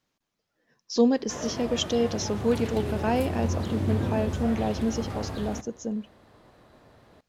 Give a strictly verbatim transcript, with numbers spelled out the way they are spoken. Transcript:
Somit ist sichergestellt, dass sowohl die Druckerei als auch die Filialton gleichmäßig ausgelastet sind.